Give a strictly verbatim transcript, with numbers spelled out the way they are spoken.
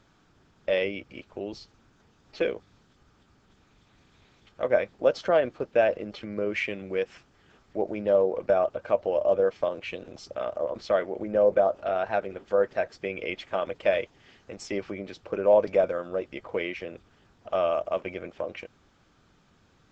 a equals two. Okay, let's try and put that into motion with what we know about a couple of other functions. Uh, I'm sorry, what we know about uh, having the vertex being h comma k, and see if we can just put it all together and write the equation uh, of a given function.